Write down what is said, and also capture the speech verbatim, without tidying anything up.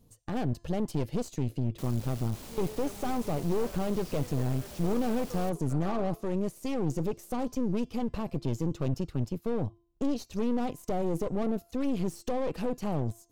and plenty of history for you to uncover. If this sounds like your kind of getaway, Warner Hotels is now offering a series of exciting weekend packages in twenty twenty-four. Each three-night stay is at one of three historic hotels,